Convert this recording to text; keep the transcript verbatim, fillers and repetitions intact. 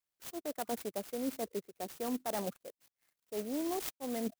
de capacitación y certificación para mujeres. Seguimos